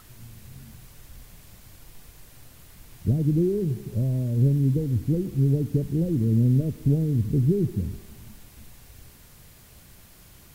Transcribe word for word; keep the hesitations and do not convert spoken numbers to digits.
Like it is uh, when you go to sleep and you wake up later, and then that's one's position.